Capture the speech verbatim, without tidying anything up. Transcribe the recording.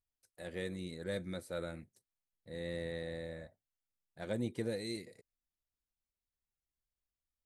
اغاني راب مثلا، آه، اغاني كده ايه.